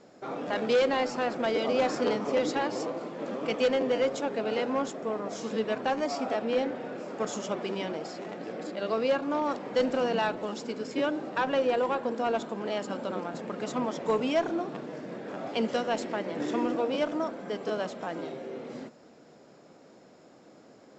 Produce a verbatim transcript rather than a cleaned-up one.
También a esas mayorías silenciosas que tienen derecho a que velemos por sus libertades y también por sus opiniones. El Gobierno, dentro de la Constitución, habla y dialoga con todas las comunidades autónomas, porque somos Gobierno en toda España, somos Gobierno de toda España.